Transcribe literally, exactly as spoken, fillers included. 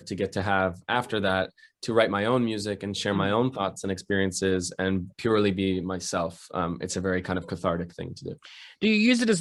to get to have after that, to write my own music and share my own thoughts and experiences and purely be myself. Um, it's a very kind of cathartic thing to do. Do you use it as